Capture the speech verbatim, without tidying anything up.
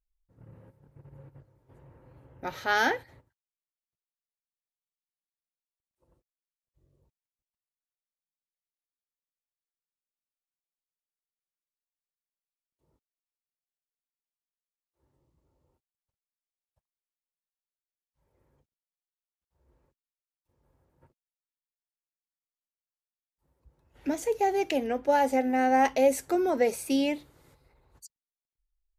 Ajá. Más allá de que no pueda hacer nada, es como decir,